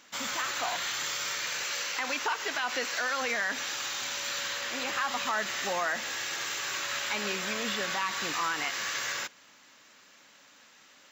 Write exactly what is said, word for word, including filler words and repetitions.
to tackle. And we talked about this earlier. When you have a hard floor and you use your vacuum on it,